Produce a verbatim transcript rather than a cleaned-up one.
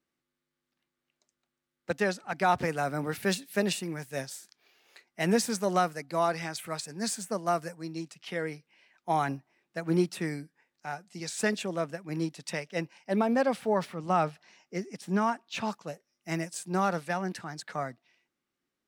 But there's agape love, and we're fi- finishing with this. And this is the love that God has for us, and this is the love that we need to carry on, that we need to, uh, the essential love that we need to take. And, and my metaphor for love, it, it's not chocolate, and it's not a Valentine's card.